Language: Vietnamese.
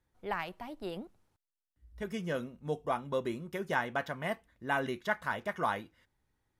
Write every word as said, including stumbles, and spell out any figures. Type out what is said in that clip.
lại tái diễn. Theo ghi nhận, một đoạn bờ biển kéo dài ba trăm mét là liệt rác thải các loại.